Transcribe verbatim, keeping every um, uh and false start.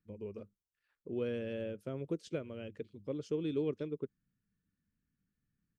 الموضوع ده. و فما كنتش لا ما كنت مخلص شغلي الاوفر تايم ده كنت